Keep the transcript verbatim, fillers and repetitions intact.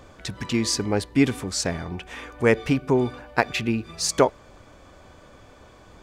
to produce the most beautiful sound where people actually stop